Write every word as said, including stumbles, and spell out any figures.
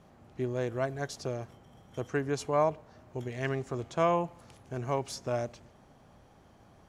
be laid right next to the previous weld. We'll be aiming for the toe in hopes that